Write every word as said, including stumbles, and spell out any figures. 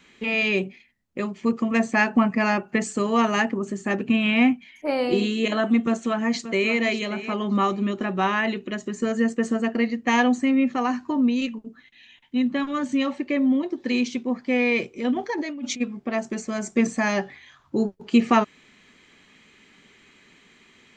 É, eu fui conversar com aquela pessoa lá, que você sabe quem é, Sei. e ela me passou a rasteira e ela falou mal do meu trabalho para as pessoas e as pessoas acreditaram sem vir falar comigo. Então, assim, eu fiquei muito triste porque eu nunca dei motivo para as pessoas pensar o que falar